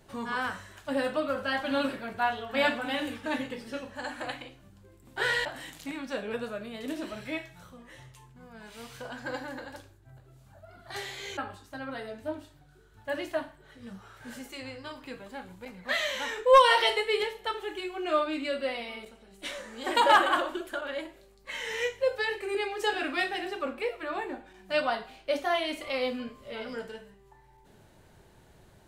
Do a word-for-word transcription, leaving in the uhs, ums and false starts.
Ah. O sea, lo puedo cortar, pero no lo voy a cortar, lo voy a poner y que suba. Tiene mucha vergüenza esa niña, yo no sé por qué. No me arroja. Vamos, está la verdad, ya empezamos. ¿Estás lista? No. Sí, sí, no quiero pensarlo, venga, va, va. ¡Uh, gente! Ya estamos aquí en un nuevo vídeo de... Mierda de la puta vez. Lo peor es que tiene mucha vergüenza y no sé por qué, pero bueno, da igual. Esta es... Eh, eh, número trece.